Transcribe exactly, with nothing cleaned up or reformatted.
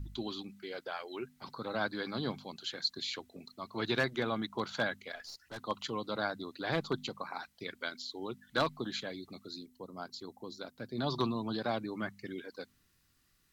utózunk például, akkor a rádió egy nagyon fontos eszköz sokunknak. Vagy reggel, amikor felkelsz, bekapcsolod a rádiót, lehet, hogy csak a háttérben szól, de akkor is eljutnak az információk hozzá. Tehát én azt gondolom, hogy a rádió megkerülhetetlen